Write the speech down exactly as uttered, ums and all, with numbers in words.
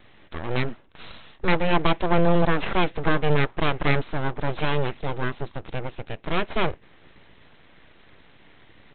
Mada je Beethoven umro šest godina pre Brahmsovog rođenja hiljadu osamsto trideset treće.